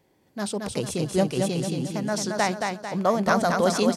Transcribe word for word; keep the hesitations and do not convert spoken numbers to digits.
那时候不给现金，不用给现金。你看那时代，我们龙永糖厂多辛苦。